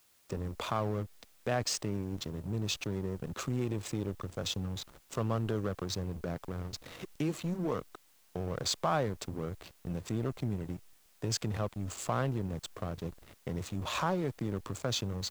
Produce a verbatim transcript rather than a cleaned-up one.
and empower backstage and administrative and creative theater professionals from underrepresented backgrounds. If you work or aspire to work in the theater community, this can help you find your next project. And if you hire theater professionals,